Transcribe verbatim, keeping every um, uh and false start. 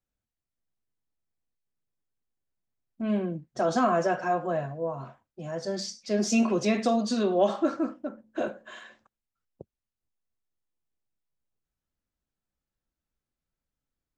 嗯，早上还在开会啊，哇，你还真是真辛苦，今天周至我。